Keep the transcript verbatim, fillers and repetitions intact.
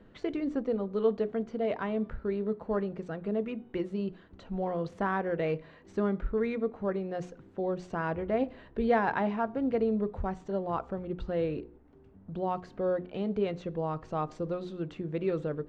actually doing something a little different today. I am pre-recording because I'm going to be busy tomorrow, Saturday. So I'm pre-recording this for Saturday. But yeah, I have been getting requested a lot for me to play Bloxburg and Dance Your Blocks Off. So those are the two videos I've recorded.